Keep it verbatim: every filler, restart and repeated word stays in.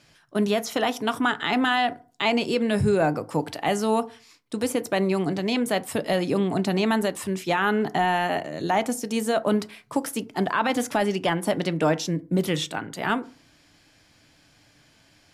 Und jetzt vielleicht noch mal einmal eine Ebene höher geguckt. Also du bist jetzt bei den jungen Unternehmen seit äh, jungen Unternehmern seit fünf Jahren, äh, leitest du diese und guckst die und arbeitest quasi die ganze Zeit mit dem deutschen Mittelstand, ja?